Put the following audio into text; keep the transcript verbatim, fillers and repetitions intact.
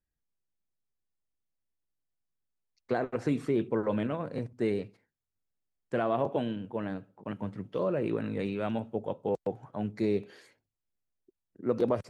Claro, sí, sí, por lo menos este, trabajo con, con la, con la constructora y bueno, y ahí vamos poco a poco. Aunque lo que pasa